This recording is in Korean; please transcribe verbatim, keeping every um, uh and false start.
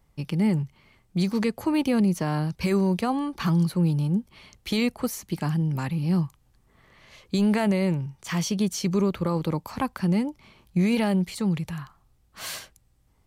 얘기는 미국의 코미디언이자 배우 겸 방송인인 빌 코스비가 한 말이에요. 인간은 자식이 집으로 돌아오도록 허락하는 유일한 피조물이다.